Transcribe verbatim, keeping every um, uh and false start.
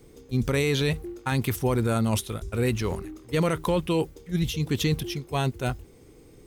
imprese anche fuori dalla nostra regione. Abbiamo raccolto più di cinquecentocinquanta